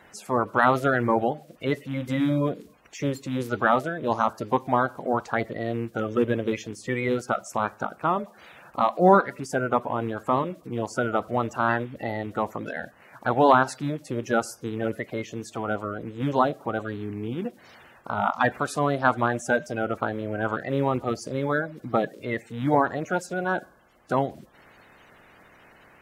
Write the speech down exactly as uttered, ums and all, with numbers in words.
It's for browser and mobile. If you do choose to use the browser, you'll have to bookmark or type in the libinnovationstudios dot slack dot com. Uh, or if you set it up on your phone, you'll set it up one time and go from there. I will ask you to adjust the notifications to whatever you like, whatever you need. Uh, I personally have mine set to notify me whenever anyone posts anywhere, but if you aren't interested in that, don't